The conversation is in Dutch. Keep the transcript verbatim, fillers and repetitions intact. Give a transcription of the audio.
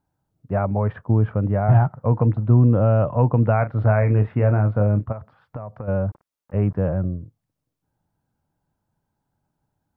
ja, mooiste koers van het jaar. Ja. Ook om te doen, uh, ook om daar te zijn. Uh, Siena is een prachtige stad, uh, eten en...